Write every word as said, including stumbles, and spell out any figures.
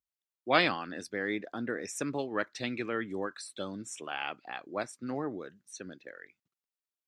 Wyon is buried under a simple rectangular York stone slab at West Norwood Cemetery.